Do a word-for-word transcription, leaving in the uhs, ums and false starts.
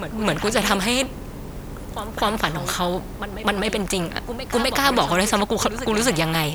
เหมือนกูจะทำให้ความฝันของเขามันไม่เป็นจริงอ่ะกูไม่กล้าบอกเขาเลยซ้ำว่ากูกูรู้สึกยังไง